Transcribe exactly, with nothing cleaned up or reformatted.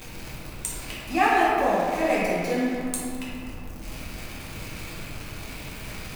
Yame kɔ hele dzedzem.